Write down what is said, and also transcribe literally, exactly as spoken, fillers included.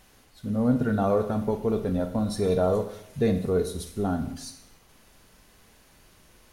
Su nuevo entrenador tampoco lo tenía considerado dentro de sus planes.